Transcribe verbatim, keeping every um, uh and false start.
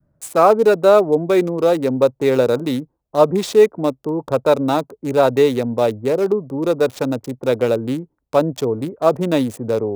ಸಾವಿರದ ಒಂಬೈನೂರ ಎಂಬತ್ತೇಳರಲ್ಲಿ, ಅಭಿಷೇಕ್ ಮತ್ತು ಖತರ್ನಾಕ್ ಇರಾದೆ ಎಂಬ ಎರಡು ದೂರದರ್ಶನ ಚಿತ್ರಗಳಲ್ಲಿ ಪಂಚೋಲಿ ಅಭಿನಯಿಸಿದರು.